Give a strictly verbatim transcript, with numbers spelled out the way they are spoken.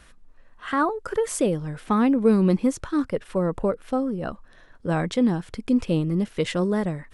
How could a sailor find room in his pocket for a portfolio large enough to contain an official letter?